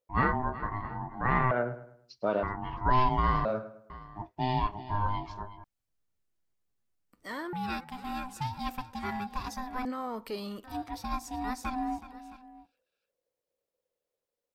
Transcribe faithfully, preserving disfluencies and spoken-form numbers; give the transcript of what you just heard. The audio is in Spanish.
Para. Ah, mira, que bien, sí, efectivamente, eso es bueno, que inclusive si no hacemos